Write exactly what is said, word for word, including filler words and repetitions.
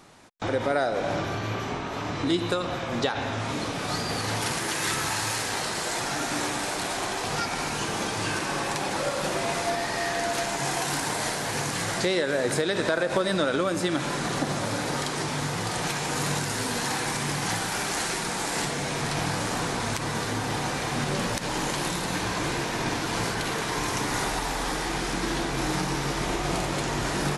Preparado. Listo, ya. Sí, el Celeste está respondiendo la luz encima.